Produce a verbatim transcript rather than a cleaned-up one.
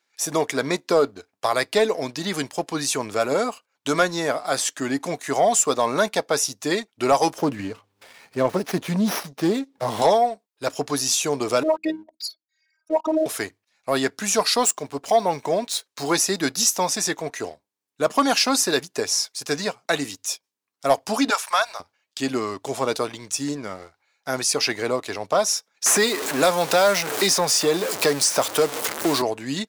C'est donc la méthode par laquelle on délivre une proposition de valeur de manière à ce que les concurrents soient dans l'incapacité de la reproduire. Et en fait, cette unicité rend la proposition de valeur gagnante. Alors, comment on fait ? Alors, il y a plusieurs choses qu'on peut prendre en compte pour essayer de distancer ses concurrents. La première chose, c'est la vitesse, c'est-à-dire aller vite. Alors, pour Reid Hoffman, qui est le cofondateur de LinkedIn, euh, investisseur chez Greylock et j'en passe, c'est l'avantage essentiel qu'a une start-up aujourd'hui